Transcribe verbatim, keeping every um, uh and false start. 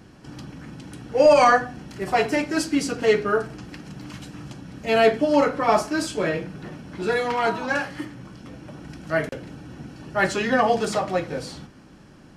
Or if I take this piece of paper and I pull it across this way, does anyone want to do that? All right, good. All right, so you're going to hold this up like this.